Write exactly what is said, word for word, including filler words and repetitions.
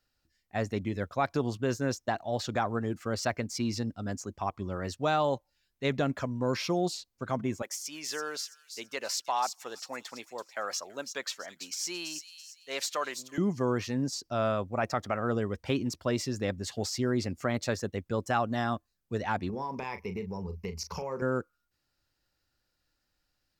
as they do their collectibles business. That also got renewed for a second season, immensely popular as well. They've done commercials for companies like Caesars. They did a spot for the twenty twenty-four Paris Olympics for N B C. They have started new versions of what I talked about earlier with Peyton's Places. They have this whole series and franchise that they've built out now with Abby Wambach. They did one with Vince Carter.